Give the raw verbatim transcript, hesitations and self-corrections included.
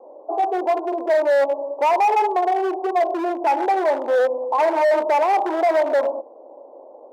கொடுத்திருக்கிறது. கணவன் மனைவிக்கு மத்தியில் சண்டை வந்து அவன் ஒரு தலாக் விட வேண்டும்.